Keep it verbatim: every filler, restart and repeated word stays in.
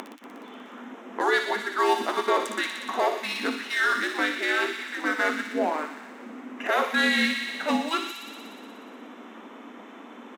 Alright, boys and girls, I'm about to make coffee appear in my hand using my magic wand. Cafe Calypso.